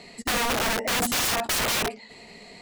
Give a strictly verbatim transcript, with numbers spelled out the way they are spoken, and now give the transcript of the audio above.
So um, and so like